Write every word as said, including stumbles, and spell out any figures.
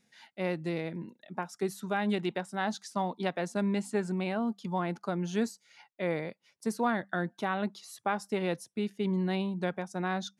euh, de parce que souvent, il y a des personnages qui sont, ils appellent ça missus Male, qui vont être comme juste, euh, tu sais, soit un, un calque super stéréotypé féminin d'un personnage